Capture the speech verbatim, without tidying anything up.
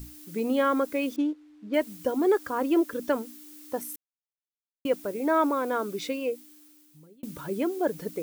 विनियामकैः यत् दमनकार्यं कृतं तस्य परिणामानां विषये मयि भयं वर्धते।